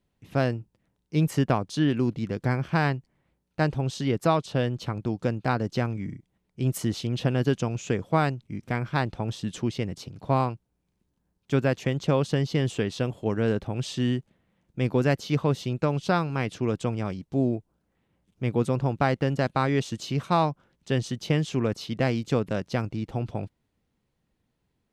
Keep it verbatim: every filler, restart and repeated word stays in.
份，因此导致陆地的干旱，但同时也造成强度更大的降雨，因此形成了这种水患与干旱同时出现的情况。就在全球深陷水深火热的同时，美国在气候行动上迈出了重要一步。美国总统拜登在八月十七号正式签署了期待已久的降低通膨